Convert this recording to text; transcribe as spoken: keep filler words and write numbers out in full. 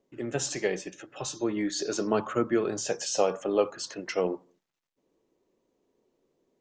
investigated for possible use as a microbial insecticide for locust control.